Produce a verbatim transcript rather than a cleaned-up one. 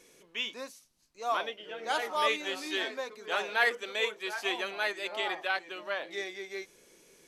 beat. This, yo, my nigga, Young Nice made this shit. Young Nice to make this shit. Young Nice, aka the Doctor Rap. Yeah, yeah, yeah.